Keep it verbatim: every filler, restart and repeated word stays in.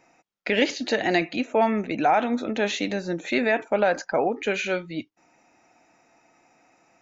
Gerichtete Energieformen wie Ladungsunterschiede sind viel wertvoller als chaotische wie